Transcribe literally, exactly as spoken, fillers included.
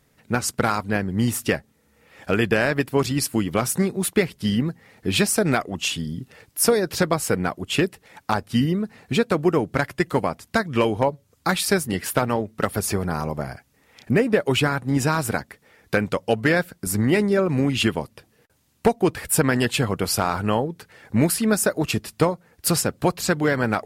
na správném místě. Lidé vytvoří svůj vlastní úspěch tím, že se naučí, co je třeba se naučit, a tím, že to budou praktikovat tak dlouho, až se z nich stanou profesionálové. Nejde o žádný zázrak. Tento objev změnil můj život. Pokud chceme něčeho dosáhnout, musíme se učit to, co se potřebujeme naučit.